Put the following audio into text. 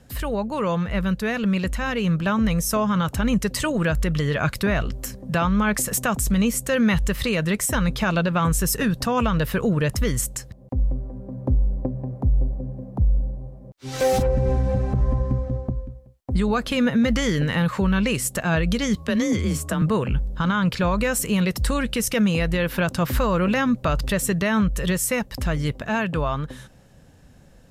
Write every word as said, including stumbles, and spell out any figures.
Frågor om eventuell militär inblandning sa han att han inte tror att det blir aktuellt. Danmarks statsminister Mette Frederiksen kallade Vances uttalande för orättvist. Joakim Medin, en journalist, är gripen i Istanbul. Han anklagas enligt turkiska medier för att ha förolämpat president Recep Tayyip Erdogan